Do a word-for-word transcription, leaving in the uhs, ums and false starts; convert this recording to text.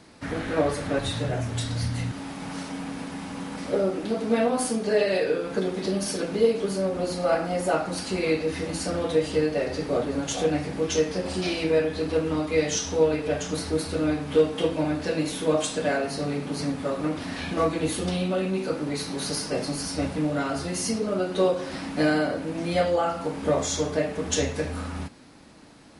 Zapravo zahvaćate različitosti. Napomenula sam da je, kada je u pitanju Srbije, inkluzivno obrazovanje je zakonski definisano od dve hiljade devete. godine, znači to je neki početak i verujte da mnoge škole i predškolske ustanove do tog momenta nisu uopšte realizovali inkluzivni program. Mnogi nisu ni imali nikakvog iskustva sa decom sa smetnjama u razvoju i sigurno da to nije lako prošlo, taj početak